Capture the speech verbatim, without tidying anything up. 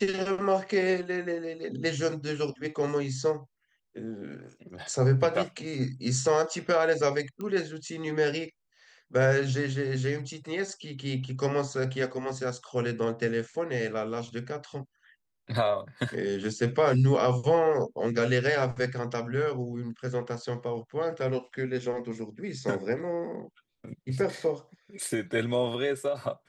J'ai remarqué les, les, les, les jeunes d'aujourd'hui, comment ils sont. Euh, ça ne veut pas dire qu'ils ils sont un petit peu à l'aise avec tous les outils numériques. Ben, j'ai, j'ai, j'ai une petite nièce qui, qui, qui commence, qui a commencé à scroller dans le téléphone et elle a l'âge de quatre ans. Ah, ouais. Et je sais pas, nous, avant, on galérait avec un tableur ou une présentation PowerPoint, alors que les gens d'aujourd'hui, ils sont vraiment hyper forts. C'est tellement vrai ça.